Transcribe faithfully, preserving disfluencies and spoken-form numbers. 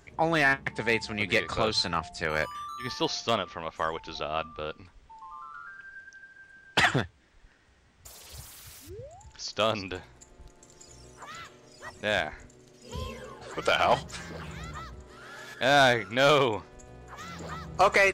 only activates when you get, get close, close enough to it. You can still stun it from afar, which is odd, but... Stunned. Yeah. What the hell? Ah, no. Okay.